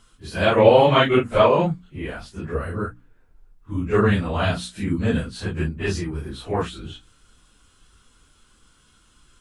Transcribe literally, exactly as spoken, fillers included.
"Is that all, my good fellow?" he asked the driver, who during the last few minutes had been busy with his horses.